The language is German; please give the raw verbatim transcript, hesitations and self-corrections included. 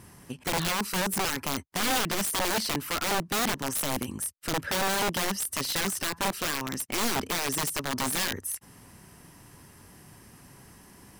The Whole Foods Market, they're your destination for unbeatable savings, from premium gifts to show-stopping flowers and irresistible desserts.